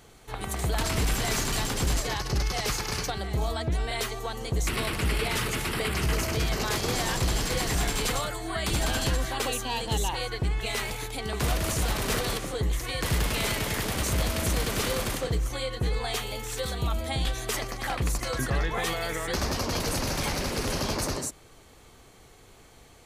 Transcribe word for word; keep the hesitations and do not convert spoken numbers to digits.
It's cloud in the flesh, got the shot in the cash. Tryna ball like the Magic while niggas smoke in the ass. Baby, whisper in my ear, I need this. Get all the way up. What's the niggas scared of the gang? And the rough is something really putting fear to the gang. Step into the building, put it clear to the lane. Ain't feeling my pain, take a couple skills to the brain. Ain't feeling you niggas happy to get into the